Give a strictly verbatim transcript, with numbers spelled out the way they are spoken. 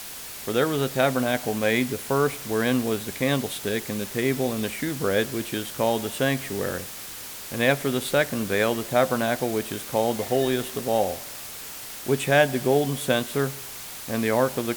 For there was a tabernacle made, the first wherein was the candlestick, and the table, and the shewbread, which is called the sanctuary. And after the second veil, the tabernacle which is called the holiest of all, which had the golden censer, and the ark of the